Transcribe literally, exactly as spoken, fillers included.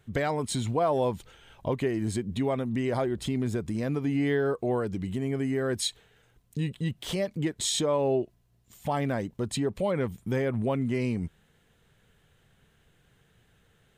balance as well of, okay, is it? Do you want to be how your team is at the end of the year or at the beginning of the year? It's you. You can't get so finite. But to your point of they had one game.